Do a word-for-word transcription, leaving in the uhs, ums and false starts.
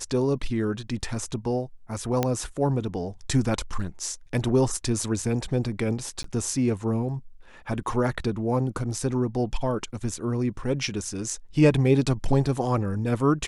still appeared detestable as well as formidable to that prince, and whilst his resentment against the See of Rome had corrected one considerable part of his early prejudices, he had made it a point of honor never